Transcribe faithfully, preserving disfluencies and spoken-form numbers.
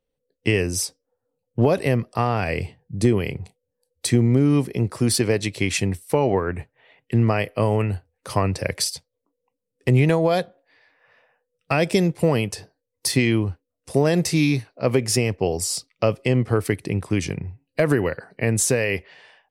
is, what am I doing to move inclusive education forward in my own context? And you know what? I can point to plenty of examples of imperfect inclusion everywhere and say,